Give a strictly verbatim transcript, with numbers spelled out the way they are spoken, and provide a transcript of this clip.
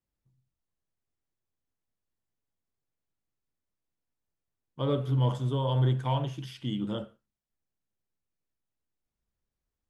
Also, das machst du so amerikanischer Stil, hä?